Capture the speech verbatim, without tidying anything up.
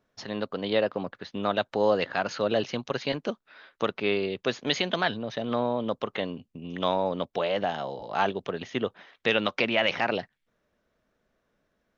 saliendo con ella era como que pues no la puedo dejar sola al cien por ciento porque pues me siento mal, ¿no? O sea, no, no porque no, no pueda o algo por el estilo, pero no quería dejarla.